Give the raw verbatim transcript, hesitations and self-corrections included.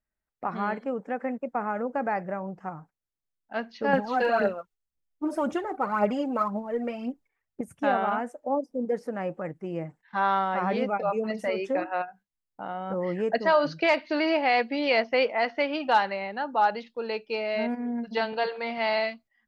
पहाड़ हम्म। के, उत्तराखंड के पहाड़ों का बैकग्राउंड था। तो अच्छा बहुत, और अच्छा। तुम सोचो ना, पहाड़ी माहौल में इसकी हाँ आवाज और सुंदर सुनाई पड़ती है। हाँ, पहाड़ी ये तो वादियों आपने में सही सोचो। कहा। हाँ। तो ये तो, अच्छा, उसके एक्चुअली है भी ऐसे ऐसे ही गाने हैं ना, बारिश को लेके है, हम्म, तो जंगल में है,